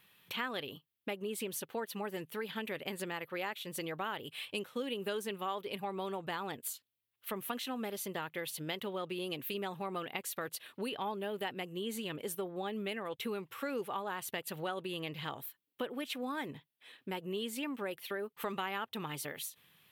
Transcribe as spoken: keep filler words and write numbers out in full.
Tality. Magnesium supports more than three hundred enzymatic reactions in your body, including those involved in hormonal balance. From functional medicine doctors to mental well-being and female hormone experts, we all know that magnesium is the one mineral to improve all aspects of well-being and health. But which one? Magnesium Breakthrough from Bioptimizers.